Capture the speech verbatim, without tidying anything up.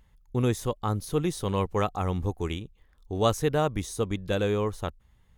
ঊনৈশ শ আঠচল্লিশ চনৰ পৰা আৰম্ভ কৰি ৱাচেডা বিশ্ববিদ্যালয়ৰ ছাত্ৰ